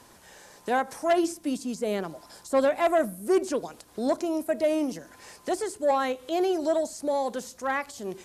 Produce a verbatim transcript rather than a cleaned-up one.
They're a prey species animal, so they're ever vigilant, looking for danger. This is why any little small distraction